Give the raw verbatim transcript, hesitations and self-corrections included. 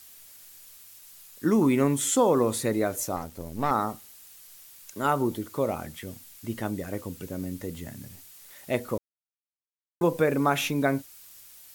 lui non solo si è rialzato, ma ha avuto il coraggio di cambiare completamente genere. Ecco, per Machine Gun